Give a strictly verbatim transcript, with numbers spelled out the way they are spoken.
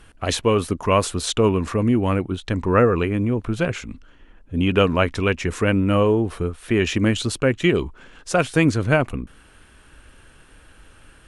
I suppose the cross was stolen from you while it was temporarily in your possession, and you don't like to let your friend know for fear she may suspect you. Such things have happened.